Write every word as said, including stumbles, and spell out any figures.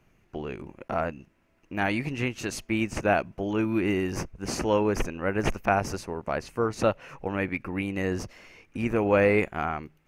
blue. Uh, now you can change the speed so that blue is the slowest and red is the fastest, or vice versa, or maybe green is. Either way, um,